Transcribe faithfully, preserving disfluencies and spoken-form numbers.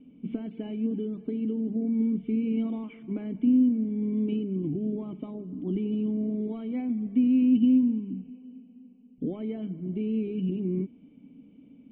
فسيدخلهم في رحمة منه وفضل ويهديهم ويهديهم